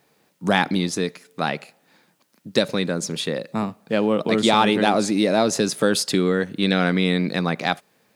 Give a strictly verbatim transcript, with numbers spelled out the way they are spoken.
rap music, like definitely done some shit. Oh yeah, what, what like Yachty, that was yeah, that was his first tour. You know what I mean? And like after